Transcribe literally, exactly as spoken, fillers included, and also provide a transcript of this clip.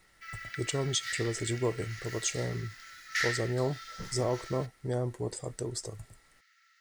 Zaczęło mi się przewracać w głowie. Popatrzyłem poza nią, za okno. Miałem półotwarte usta.